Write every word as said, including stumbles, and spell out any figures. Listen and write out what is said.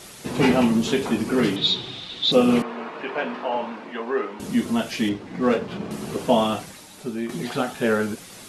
three hundred sixty degrees. So, depending on your room, you can actually direct the fire to the exact area